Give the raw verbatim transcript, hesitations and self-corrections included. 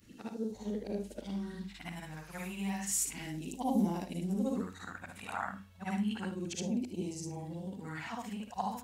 the upper part of the arm, and then the radius and the ulna in the lower part of the arm. When the elbow joint is normal or healthy, all